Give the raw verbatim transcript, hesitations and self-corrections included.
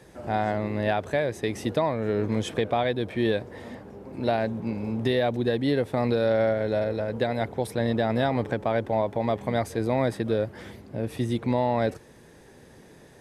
Euh, et après, c'est excitant. Je, je me suis préparé depuis la, dès Abu Dhabi, la fin de la, la dernière course l'année dernière, me préparer pour, pour ma première saison, essayer de euh, physiquement être